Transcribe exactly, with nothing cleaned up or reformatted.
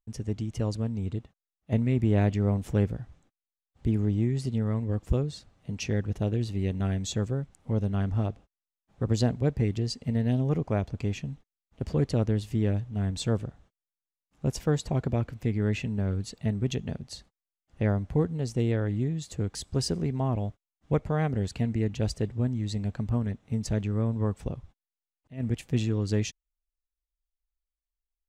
into the details when needed, and maybe add your own flavor. Be reused in your own workflows and shared with others via N I M Server or the N I M Hub. Represent web pages in an analytical application deployed to others via N I M Server. Let's first talk about configuration nodes and widget nodes. They are important as they are used to explicitly model what parameters can be adjusted when using a component inside your own workflow, and which visualization